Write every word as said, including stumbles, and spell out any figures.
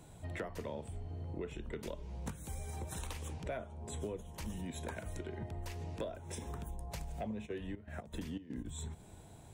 drop it off, wish it good luck. That's what you used to have to do. But I'm going to show you how to use